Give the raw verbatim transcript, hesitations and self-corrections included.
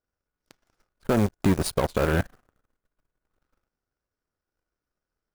Let's go ahead and do the spell starter.